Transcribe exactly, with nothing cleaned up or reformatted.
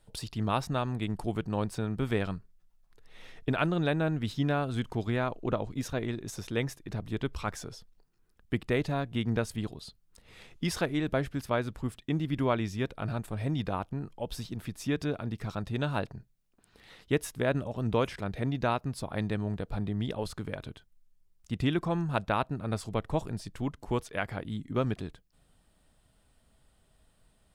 ob sich die Maßnahmen gegen Covid neunzehn bewähren. In anderen Ländern wie China, Südkorea oder auch Israel ist es längst etablierte Praxis. Big Data gegen das Virus. Israel beispielsweise prüft individualisiert anhand von Handydaten, ob sich Infizierte an die Quarantäne halten. Jetzt werden auch in Deutschland Handydaten zur Eindämmung der Pandemie ausgewertet. Die Telekom hat Daten an das Robert-Koch-Institut, kurz R K I, übermittelt.